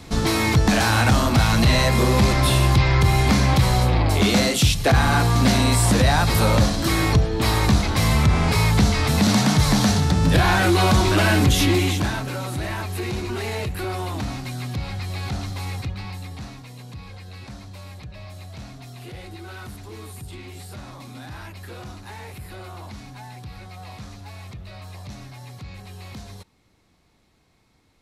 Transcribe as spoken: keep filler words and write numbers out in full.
Ráno ma nebuď, je štátny sviatok. Darmo mlčíš nad rozliatým mliekom, keď ma vpustíš, som ako echo.